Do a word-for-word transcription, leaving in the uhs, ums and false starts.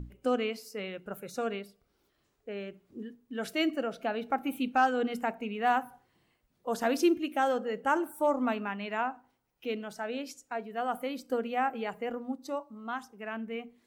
directores, eh, profesores, eh, los centros que habéis participado en esta actividad, os habéis implicado de tal forma y manera que nos habéis ayudado a hacer historia y a hacer mucho más grande